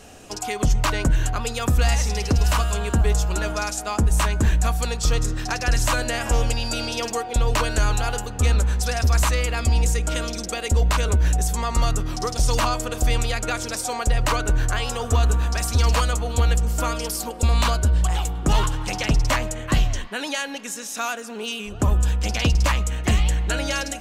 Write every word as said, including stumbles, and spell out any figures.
Don't care what you think. I'm a young flashy nigga, but fuck on your bitch whenever I start to sing. Come from the trenches, I got a son at home and he need me, I'm working no winner, I'm not a beginner. Swear if I say it, I mean it, say kill him, you better go kill him. It's for my mother, working so hard for the family, I got you, that's all my dad brother. I ain't no other, Bessie, I'm one of a one, if you find me, I'm smoking my mother. Ay, whoa, gang, gang, gang, ay. None of y'all niggas as hard as me, whoa, gang, gang, gang, ay. None of y'all niggas